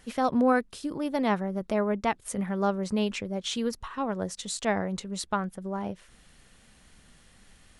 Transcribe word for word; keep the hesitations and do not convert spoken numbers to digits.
He felt more acutely than ever that there were depths in her lover's nature that she was powerless to stir into responsive life.